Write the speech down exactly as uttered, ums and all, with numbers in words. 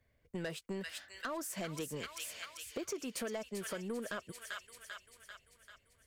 möchten, aushändigen. Bitte die Toiletten von nun ab